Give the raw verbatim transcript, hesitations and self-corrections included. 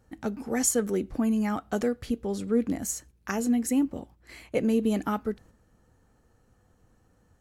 aggressively pointing out other people's rudeness as an example. It may be an opportunity